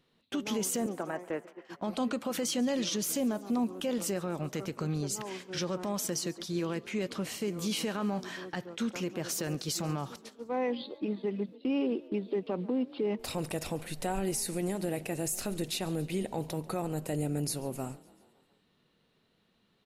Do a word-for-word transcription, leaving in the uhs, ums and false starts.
toutes les scènes dans ma tête. En tant que professionnel, je sais maintenant quelles erreurs ont été commises. Je repense à ce qui aurait pu être fait différemment, à toutes les personnes qui sont mortes. trente-quatre ans plus tard, les souvenirs de la catastrophe de Tchernobyl hantent encore Natalia Manzourova.